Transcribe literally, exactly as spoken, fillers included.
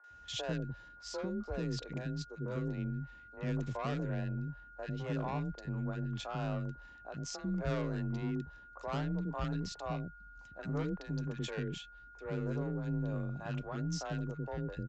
shed so close against the building near the farther end that he had often, when a child, at some peril indeed, climbed upon its top and looked into the church through a little window at one side of the pulpit,